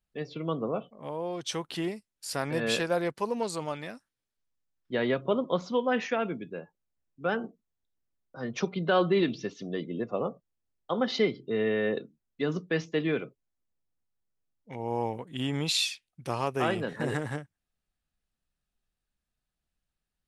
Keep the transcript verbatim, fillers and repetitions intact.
Enstrüman da var. Oo, çok iyi. Senle bir Ee, şeyler yapalım o zaman ya. Ya yapalım. Asıl olay şu abi bir de. Ben hani çok iddialı değilim sesimle ilgili falan. Ama şey e, yazıp besteliyorum. Oo, iyiymiş. Daha da iyi. Aynen hani